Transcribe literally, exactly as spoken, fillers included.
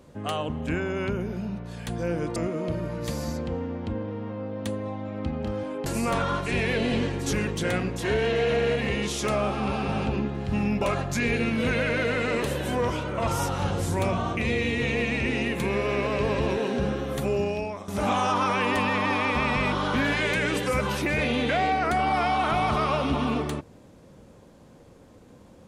Our debtors, not into temptation, but deliver us from evil. For thine is the kingdom.